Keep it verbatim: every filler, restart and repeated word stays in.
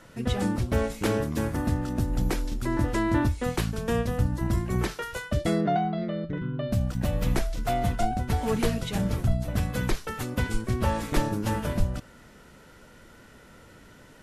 Jungle. Audio Jungle.